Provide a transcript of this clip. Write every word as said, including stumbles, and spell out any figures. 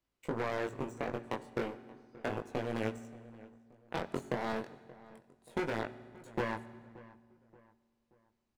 to wires inside the cluster and it terminates at the side to that twelve